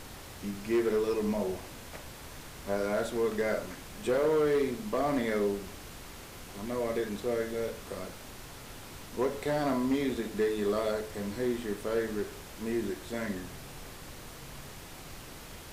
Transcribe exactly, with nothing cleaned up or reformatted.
you give it a little more. Uh, that's what got me. Joey Bonio, I know I didn't say that right. What kind of music do you like, and who's your favorite music singer?